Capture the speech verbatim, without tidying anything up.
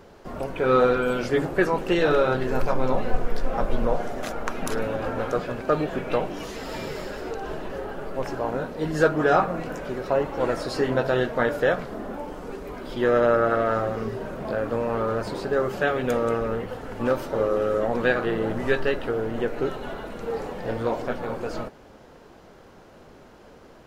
Donc euh, je vais vous présenter euh, les intervenants rapidement. Euh, on n'a pas beaucoup de temps. Elisa Boulard, qui travaille pour la société immatérielle point F R, qui, euh, dont la société a offert une, une offre euh, envers les bibliothèques euh, il y a peu. Elle nous en fera une présentation.